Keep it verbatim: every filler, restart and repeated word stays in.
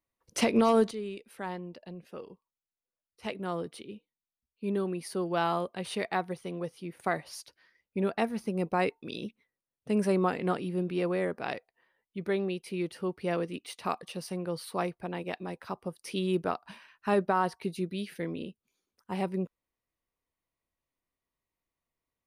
Technology, friend and foe. Technology. You know me so well. I share everything with you first. You know everything about me, things I might not even be aware about. You bring me to utopia with each touch, a single swipe, and I get my cup of tea, but how bad could you be for me? I have